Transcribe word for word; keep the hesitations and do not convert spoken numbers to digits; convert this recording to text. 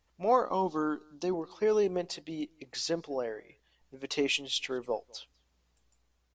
Moreover, they were clearly meant to be exemplary invitations to revolt.